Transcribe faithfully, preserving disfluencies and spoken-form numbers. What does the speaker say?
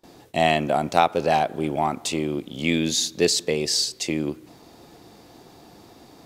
And on top of that, we want to use this space to